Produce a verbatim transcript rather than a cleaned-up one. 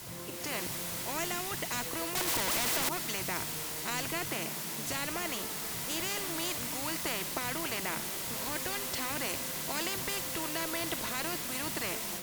Hitler all out আক্রমণ ko etohop leda algate Germany ᱤᱨᱟᱹᱞ ᱢᱤᱫ ᱜᱳᱞᱛᱮ ᱯᱟᱹᱰᱩ ᱞᱮᱱᱟ ᱜᱷᱚᱴᱚᱱ ᱴᱷᱟᱶ ᱨᱮ ᱚᱞᱤᱢᱯᱤᱠ ᱴᱩᱨᱱᱟᱢᱮᱱᱴ ᱵᱷᱟᱨᱚᱛ ᱵᱤᱨᱩᱫᱽ ᱨᱮ